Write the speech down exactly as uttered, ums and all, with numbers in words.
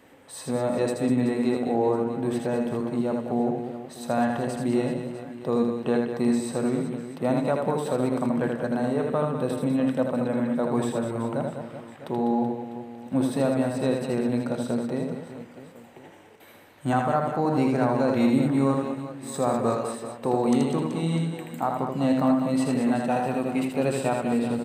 S B मिलेगी और दूसरा जो कि आपको साठ एस बी है। तो टेक दिस सर्वे यानी कि आपको सर्वे कंप्लीट करना है। ये पर दस मिनट का पंद्रह मिनट का कोई सर्वे होगा तो उससे आप यहाँ से अच्छे अर्निंग कर सकते हैं। यहाँ पर आपको दिख रहा होगा रिडीम योर स्वैप बक्स। तो ये जो कि आप अपने अकाउंट में इसे लेना चाहते हो तो किस तरह से आप ले सकते